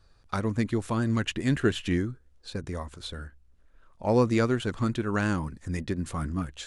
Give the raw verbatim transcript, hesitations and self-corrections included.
"I don't think you'll find much to interest you," said the officer. "All of the others have hunted around, and they didn't find much,